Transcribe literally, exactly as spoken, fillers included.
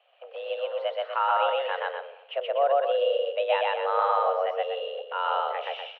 دیروز تاریخم که بردی به یغما و زدی آتش.